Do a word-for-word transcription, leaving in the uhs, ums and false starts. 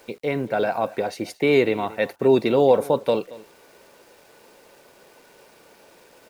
endale appi assisteerima, et pruudiloor fotol